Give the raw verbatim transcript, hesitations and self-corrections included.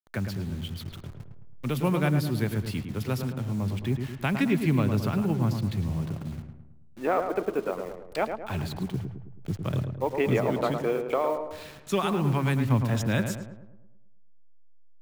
ganz viele Menschen zutrifft. Und das wollen wir gar nicht so sehr vertiefen. Das lassen wir einfach mal so stehen. Danke dir vielmals, dass du angerufen hast zum Thema heute. Ja, bitte, bitte, Daniel. Ja? Alles Gute. Bis bald. Okay, dir auch. Danke. Ciao. So, anrufen vom Handy vom Festnetz.